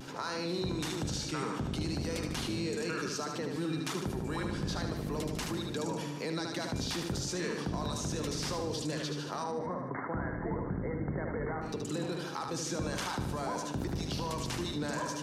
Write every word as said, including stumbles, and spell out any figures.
I ain't even used to scale. Get it, yeah, the kid, eh? Cause I can't really cook for real. China flow, free dope, and I got the shit for sale. All I sell is Soul Snatcher. I don't hunt for frying tail. And cap it out the blender. I've been selling hot fries, fifty drums, three nines.